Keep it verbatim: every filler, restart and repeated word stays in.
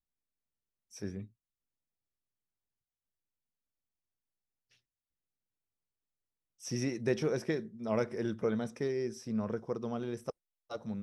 Sí, sí. Sí, sí, de hecho es que ahora que el problema es que si no recuerdo mal él estaba como